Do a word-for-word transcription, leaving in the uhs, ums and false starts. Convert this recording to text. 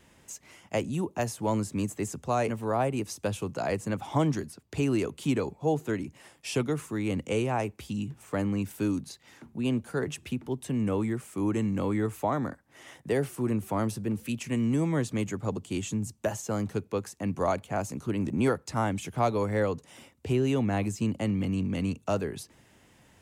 At U S Wellness Meats, they supply a variety of special diets and have hundreds of paleo, keto, whole thirty, sugar-free, and A I P-friendly foods. We encourage people to know your food and know your farmer. Their food and farms have been featured in numerous major publications, best-selling cookbooks, and broadcasts, including the New York Times, Chicago Herald, Paleo Magazine, and many, many others.